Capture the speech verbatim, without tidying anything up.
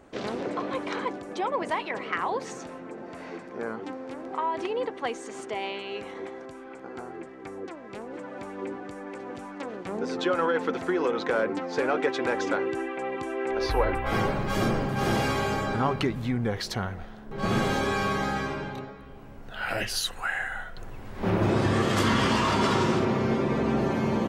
Oh my God, Jonah, was that your house? Yeah. Aw, uh, do you need a place to stay? Uh-huh. This is Jonah Ray for the Freeloaders Guide, saying I'll get you next time. I swear. And I'll get you next time. I swear.